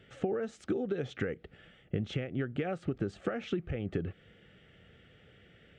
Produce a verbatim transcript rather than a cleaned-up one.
Forest School District. Enchant your guests with this freshly painted